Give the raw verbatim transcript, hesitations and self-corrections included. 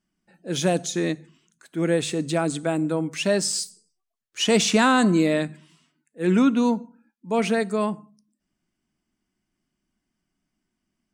rzeczy, które się dziać będą przez przesianie ludu Bożego.